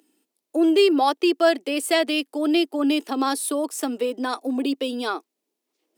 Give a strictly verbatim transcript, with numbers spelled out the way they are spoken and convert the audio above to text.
उं'दी मौती पर देसै दे कोने कोने थमां सोग संवेदनां उमड़ी पेइयां।